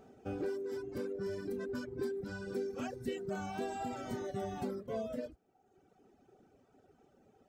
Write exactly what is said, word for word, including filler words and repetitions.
Marchitada por el